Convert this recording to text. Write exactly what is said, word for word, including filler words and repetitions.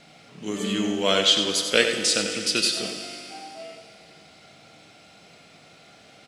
with you while she was back in San Francisco.